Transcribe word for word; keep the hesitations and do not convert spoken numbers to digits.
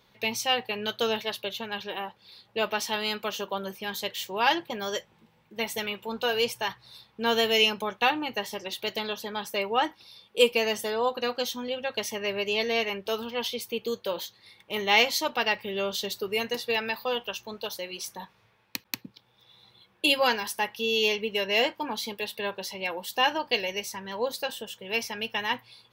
pensar que no todas las personas lo, lo pasan bien por su condición sexual, que no de, desde mi punto de vista no debería importar, mientras se respeten los demás da igual, y que desde luego creo que es un libro que se debería leer en todos los institutos en la ESO para que los estudiantes vean mejor otros puntos de vista. Y bueno, hasta aquí el vídeo de hoy. Como siempre espero que os haya gustado, que le deis a me gusta, os suscribáis a mi canal